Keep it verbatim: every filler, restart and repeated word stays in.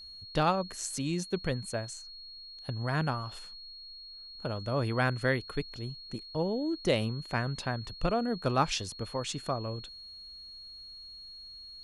Dog seized the princess and ran off. But although he ran very quickly, the old dame found time to put on her goloshes before she followed.